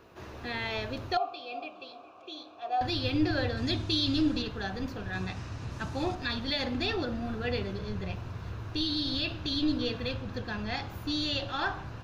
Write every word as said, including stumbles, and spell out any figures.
Without end D D அதாவது end word வந்து teeny முடியக்கூடாதுன்னு சொல்கிறாங்க. அப்போது நான் இதில் இருந்தே ஒரு மூணு வேர்டு எழுது எழுதுகிறேன். டிஇஏ டி நீங்கள் ஏற்கனவே கொடுத்துருக்காங்க. சிஏஆர்